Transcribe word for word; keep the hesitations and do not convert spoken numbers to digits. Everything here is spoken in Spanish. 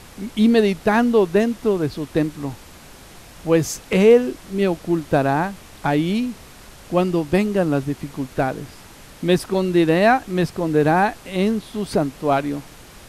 y meditando dentro de su templo, pues Él me ocultará ahí cuando vengan las dificultades. Me esconderá, me esconderá en su santuario.